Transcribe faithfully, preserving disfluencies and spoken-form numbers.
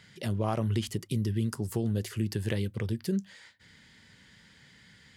En waarom ligt het in de winkel vol met glutenvrije producten?